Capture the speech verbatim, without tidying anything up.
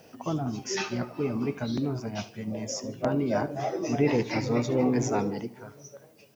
Collins yakuye muri Kaminuza ya Pennsylvania muri Leta Zunze Ubumwe za Amerika